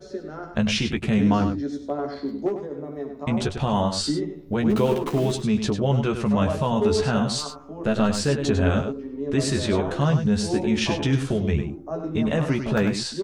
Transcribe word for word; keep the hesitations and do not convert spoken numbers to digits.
and she became mine. To pass, when God caused me to wander from my father's house, that I said to her, This is your kindness that you should do for me. In every place,